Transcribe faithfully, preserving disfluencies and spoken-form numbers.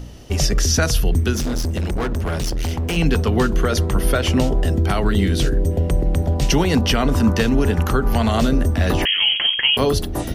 a successful business in WordPress aimed at the WordPress professional and power user. Join Jonathan Denwood and Kurt Von Ahnen as your host